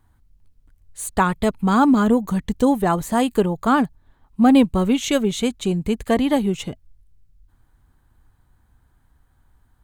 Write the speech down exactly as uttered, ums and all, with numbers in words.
સ્ટાર્ટઅપમાં મારું ઘટતું વ્યાવસાયિક રોકાણ મને ભવિષ્ય વિશે ચિંતિત કરી રહ્યું છે.